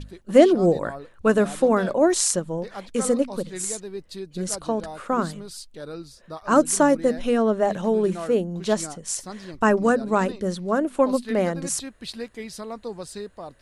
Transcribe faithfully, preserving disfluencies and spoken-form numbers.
then war, whether foreign or civil, is iniquitous. It is called crime. Outside the pale of that holy thing, justice, by what right does one form of man dis-